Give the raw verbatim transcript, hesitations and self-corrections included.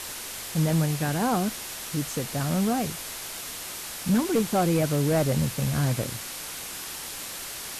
And then when he got out, he'd sit down and write. Nobody thought he ever read anything either.